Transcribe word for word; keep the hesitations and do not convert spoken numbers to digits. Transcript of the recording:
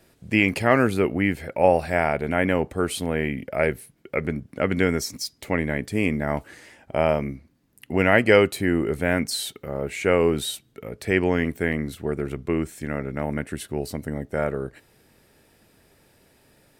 the encounters that we've all had, and I know personally, I've I've been I've been doing this since twenty nineteen now. Um, when I go to events, uh, shows, uh, tabling things where there's a booth, you know, at an elementary school, something like that, or